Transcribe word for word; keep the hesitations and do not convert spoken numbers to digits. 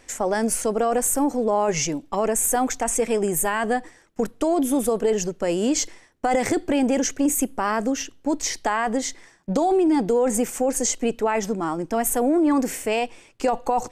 falando sobre a oração relógio, a oração que está a ser realizada por todos os obreiros do país para repreender os principados, potestades, dominadores e forças espirituais do mal. Então essa união de fé que ocorre